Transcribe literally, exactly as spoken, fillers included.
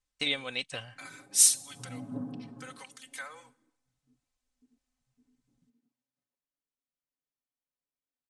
Sí, bien bonita. Ah, sí, uy, pero, pero complicado.